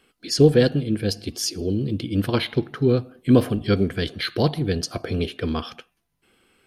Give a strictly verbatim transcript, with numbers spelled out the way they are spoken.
Wieso werden Investitionen in die Infrastruktur immer von irgendwelchen Sportevents abhängig gemacht?